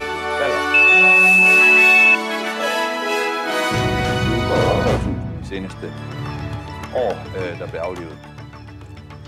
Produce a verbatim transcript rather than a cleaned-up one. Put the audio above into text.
De seneste år, der blev aflivet.